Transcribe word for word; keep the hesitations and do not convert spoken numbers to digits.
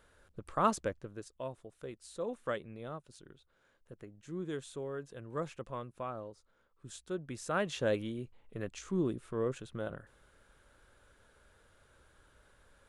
The prospect of this awful fate so frightened the officers that they drew their swords and rushed upon Files, who stood beside Shaggy in a truly ferocious manner.